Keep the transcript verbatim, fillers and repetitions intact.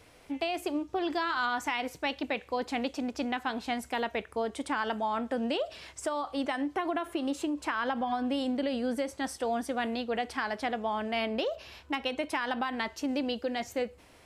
అంటే సింపుల్గా శారీస్ పైకి పెట్టుకోవచ్చు అండి, చిన్న చిన్న ఫంక్షన్స్కి అలా పెట్టుకోవచ్చు, చాలా బాగుంటుంది. సో ఇదంతా కూడా ఫినిషింగ్ చాలా బాగుంది. ఇందులో యూజ్ చేసిన స్టోన్స్ ఇవన్నీ కూడా చాలా చాలా బాగున్నాయండి. నాకైతే చాలా బాగా నచ్చింది. మీకు నచ్చితే